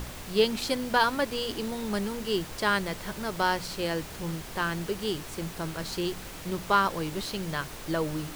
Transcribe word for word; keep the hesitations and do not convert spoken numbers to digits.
ꯌꯦꯡꯁꯤꯟꯕ ꯑꯃꯗꯤ ꯏꯃꯨꯡ ꯃꯅꯨꯡꯒꯤ ꯆꯥꯅ ꯊꯛꯅꯕ ꯁꯦꯜ ꯊꯨꯝ ꯇꯥꯟꯕꯒꯤ ꯁꯤꯟꯐꯝ ꯑꯁꯤ ꯅꯨꯄꯥ ꯑꯣꯏꯕꯁꯤꯡꯅ ꯂꯧꯏ꯫